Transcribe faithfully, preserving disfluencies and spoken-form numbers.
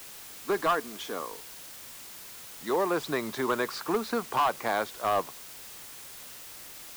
The Garden Show. You're listening to an exclusive podcast of